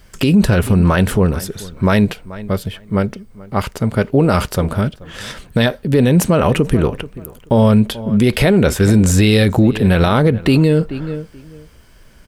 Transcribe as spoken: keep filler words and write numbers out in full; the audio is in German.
Gegenteil von Mindfulness ist. Mind, weiß nicht, Mind, Achtsamkeit, Unachtsamkeit. Naja, wir nennen es mal Autopilot. Und wir kennen das. Wir sind sehr gut in der Lage, Dinge